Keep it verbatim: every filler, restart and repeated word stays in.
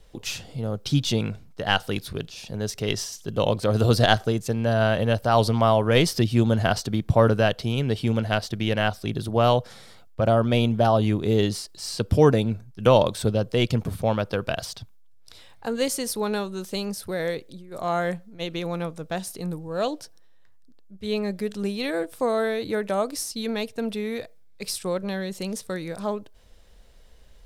coach, you know, teaching the athletes, which in this case, the dogs are those athletes in uh, in a thousand mile race. The human has to be part of that team. The human has to be an athlete as well. But our main value is supporting the dogs so that they can perform at their best. And this is one of the things where you are maybe one of the best in the world. Being a good leader for your dogs, you make them do extraordinary things for you. How